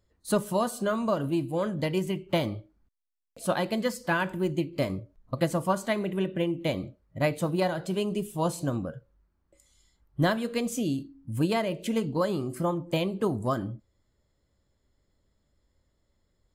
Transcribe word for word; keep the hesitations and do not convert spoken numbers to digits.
So first number we want, that is the ten. So I can just start with the ten. Okay, so first time it will print ten, right? So we are achieving the first number. Now you can see we are actually going from ten to one.